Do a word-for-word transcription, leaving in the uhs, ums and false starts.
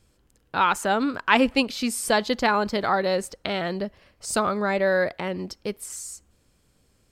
awesome. I think she's such a talented artist and songwriter, and it's